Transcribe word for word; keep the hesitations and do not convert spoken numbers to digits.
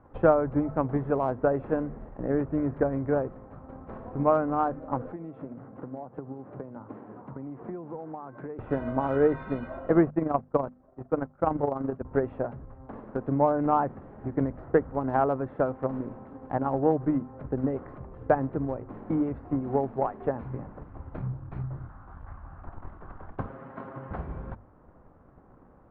show, doing some visualization, and everything is going great. Tomorrow night I'm finishing the Master Wolf Penner. When he feels all my aggression, my wrestling, everything I've got is going to crumble under the pressure. So tomorrow night you can expect one hell of a show from me, and I will be the next Bantamweight E F C Worldwide Champion.